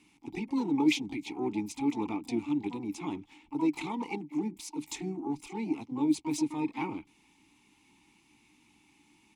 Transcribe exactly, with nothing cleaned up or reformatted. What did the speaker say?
The people in the motion picture audience total about two hundred any time, but they come in groups of two or three at no specified hour.